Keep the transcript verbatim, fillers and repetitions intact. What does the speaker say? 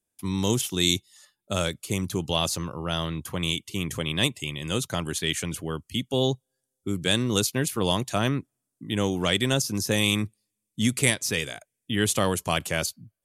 mostly uh, came to a blossom around twenty eighteen, twenty nineteen. And those conversations were people who've been listeners for a long time, you know, writing us and saying, you can't say that. Your Star Wars podcast